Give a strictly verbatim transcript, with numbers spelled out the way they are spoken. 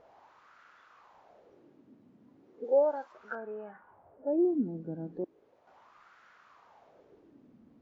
город в горе, военный городок.